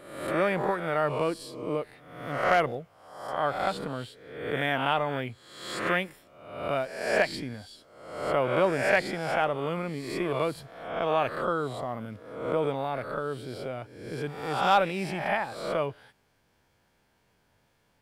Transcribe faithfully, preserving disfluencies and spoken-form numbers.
really important that our boats look incredible. Our customers demand not only strength, but sexiness. So building sexiness out of aluminum, you see the boats have a lot of curves on them, and building a lot of curves is, uh, is, a, is not an easy task. So